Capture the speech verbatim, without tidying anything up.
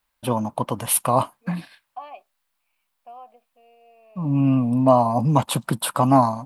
上のことですか？はい。そうです。うん、まあ、マチュピチュかな。